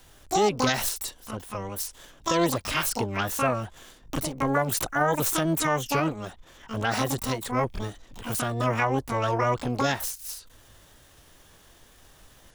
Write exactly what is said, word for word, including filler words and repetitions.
"Dear guest," said Pholus, "there is a cask in my cellar, but it belongs to all the centaurs jointly, and I hesitate to open it because I know how little they welcome guests."